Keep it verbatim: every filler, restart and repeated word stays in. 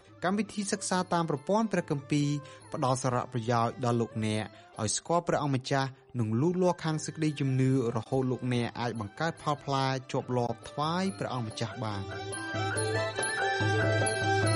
កម្មវិធីសិក្សាតាមប្រព័ន្ធព្រះគម្ពីរផ្ដល់សារៈប្រយោជន៍ដល់លោកអ្នកឲ្យស្គាល់ព្រះអង្គម្ចាស់និងលូតលាស់ខាងសេចក្តីជំនឿរហូតលោកអ្នកអាចបង្កើតផលផ្លែជាប់លាប់ថ្វាយព្រះអង្គម្ចាស់បាន